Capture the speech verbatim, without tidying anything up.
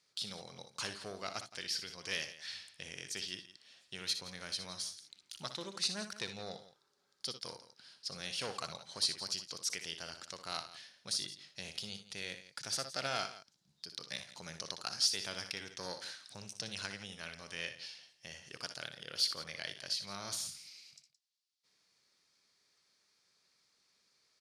機能の開放があったりするので、えー、ぜひよろしくお願いします。まあ、登録しなくてもちょっとその、ね、評価の星ポチッとつけていただくとか、もし、えー、気に入ってくださったらちょっとねコメントとかしていただけると本当に励みになるので、えー、よかったらねよろしくお願いいたします。